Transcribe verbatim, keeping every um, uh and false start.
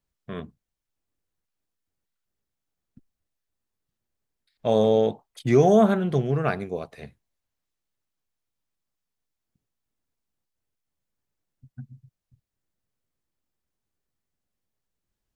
응. 어, 귀여워하는 동물은 아닌 것 같아.